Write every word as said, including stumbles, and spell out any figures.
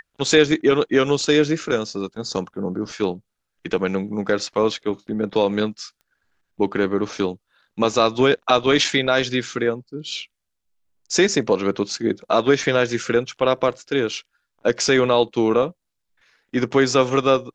Não sei as, di- eu, eu não sei as diferenças, atenção, porque eu não vi o filme. E também não, não quero spoilers que eu eventualmente vou querer ver o filme. Mas há dois, há dois finais diferentes. Sim, sim, podes ver tudo seguido. Há dois finais diferentes para a parte três. A que saiu na altura e depois a verdade,